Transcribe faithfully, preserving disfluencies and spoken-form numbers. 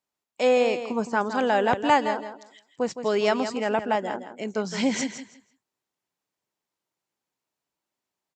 eh, como estábamos al lado de la playa, pues podíamos ir a la playa. Entonces